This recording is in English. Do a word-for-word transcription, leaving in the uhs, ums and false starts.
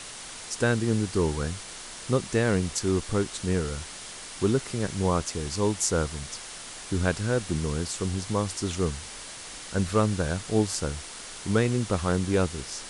Standing in the doorway, not daring to approach nearer, were looking at Noirtier's old servant, who had heard the noise from his master's room, and Vrambert also, remaining behind the others.